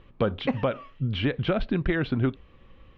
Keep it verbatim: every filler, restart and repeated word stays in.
But but J- Justin Pearson, who